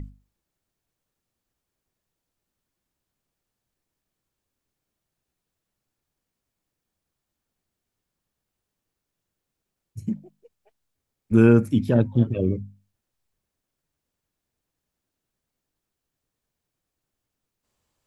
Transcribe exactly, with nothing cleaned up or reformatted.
Evet, iki hakkım kaldı.